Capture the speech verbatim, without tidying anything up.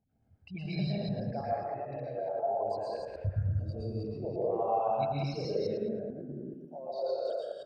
De ligner en guide oversat. Altså, det er bare, de viser det, og så